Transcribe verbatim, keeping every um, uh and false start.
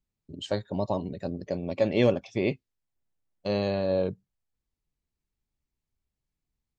مش فاكر كان مطعم، كان كان مكان ايه ولا كافيه ايه. آه